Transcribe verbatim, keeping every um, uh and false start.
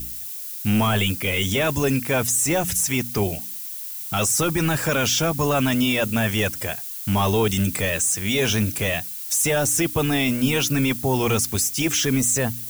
Маленькая яблонька вся в цвету. Особенно хороша была на ней одна ветка, молоденькая, свеженькая, вся осыпанная нежными полураспустившимися,